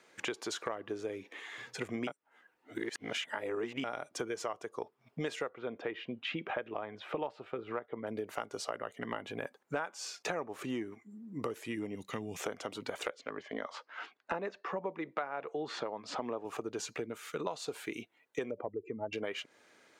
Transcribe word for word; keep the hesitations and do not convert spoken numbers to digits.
just described as a sort of uh, to this article. Misrepresentation, cheap headlines, philosophers recommend infanticide, I can imagine it. That's terrible for you, both for you and your co-author in terms of death threats and everything else. And it's probably bad also on some level for the discipline of philosophy in the public imagination.